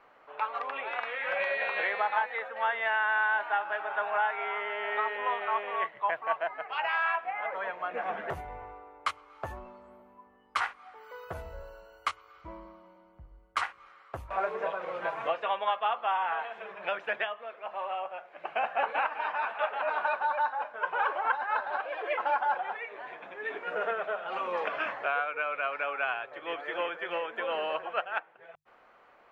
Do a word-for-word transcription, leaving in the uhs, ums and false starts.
Kang Ruli. Terima kasih semuanya. Sampai bertemu lagi. Koflo, koflo, koflo. Padam. Atau yang mana? Kalau bisa gak usah ngomong apa-apa, gak bisa di-upload kalau apa-apa. Halo. Nah, udah, udah, udah, udah, cukup, cukup, cukup, cukup.